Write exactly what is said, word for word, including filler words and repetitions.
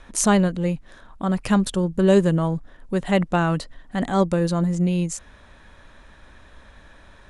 silently, on a campstool below the knoll, with head bowed and elbows on his knees.